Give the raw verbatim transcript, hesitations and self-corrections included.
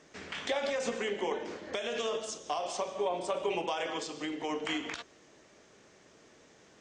क्या किया supreme court? पहले तो आप सबको हम सबको मुबारक हो सुप्रीम कोर्ट की